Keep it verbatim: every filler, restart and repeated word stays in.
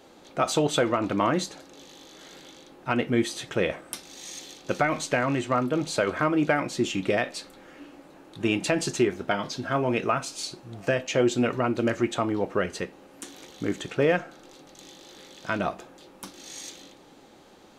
That's also randomised, and it moves to clear. The bounce down is random, so how many bounces you get, the intensity of the bounce and how long it lasts, they're chosen at random every time you operate it. Move to clear and up.